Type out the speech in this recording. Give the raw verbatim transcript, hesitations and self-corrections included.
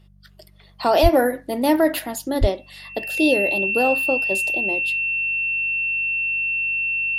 However, they never transmitted a clear and well-focused image.